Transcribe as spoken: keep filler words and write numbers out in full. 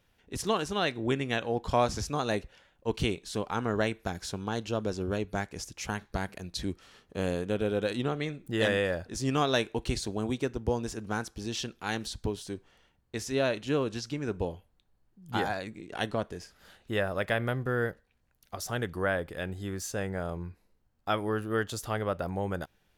It's not, it's not like winning at all costs. It's not like, okay, so I'm a right back, so my job as a right back is to track back and to, uh, da, da, da, da, you know what I mean? Yeah, and yeah, yeah. It's, you're not like, okay, so when we get the ball in this advanced position, I'm supposed to, it's, yeah, Joe, just give me the ball. Yeah. I, I got this. Yeah, like I remember I was talking to Greg, and he was saying, um, I, we're, we're just talking about that moment.